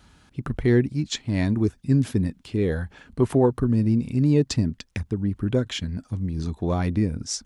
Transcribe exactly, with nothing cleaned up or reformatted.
He prepared each hand with infinite care before permitting any attempt at the reproduction of musical ideas.